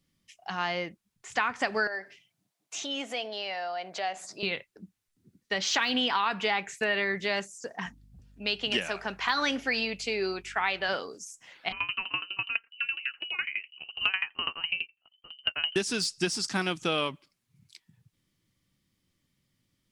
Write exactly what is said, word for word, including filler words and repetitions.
uh, stocks that were teasing you and just you know, the shiny objects that are just making it yeah. so compelling for you to try those. And this is this is kind of the